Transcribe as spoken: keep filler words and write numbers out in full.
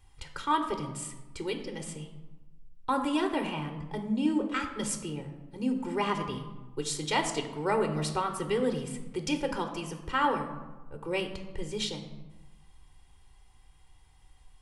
to confidence, to intimacy. On the other hand, a new atmosphere, a new gravity, which suggested growing responsibilities, the difficulties of power, a great position.